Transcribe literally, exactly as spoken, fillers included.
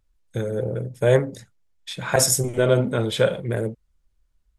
آه، فاهم. مش حاسس ان انا انا شا... يعني